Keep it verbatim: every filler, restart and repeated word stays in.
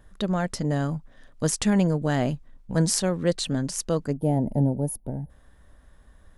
De Martineau was turning away when Sir Richmond spoke again in a whisper.